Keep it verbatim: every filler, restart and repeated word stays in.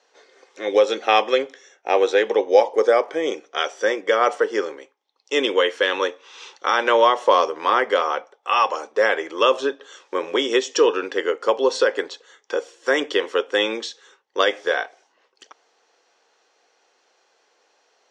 I wasn't hobbling. I was able to walk without pain. I thank God for healing me. Anyway, family, I know our Father, my God, Abba, Daddy, loves it when we, his children, take a couple of seconds to thank him for things like that.